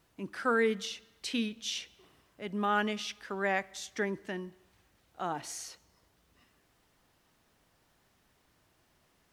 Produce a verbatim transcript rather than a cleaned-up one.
encourage, teach, admonish, correct, strengthen us.